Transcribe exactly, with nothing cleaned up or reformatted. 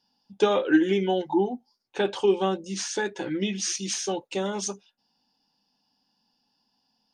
Da Limongo, quatre-vingt-dix-sept mille six cent quinze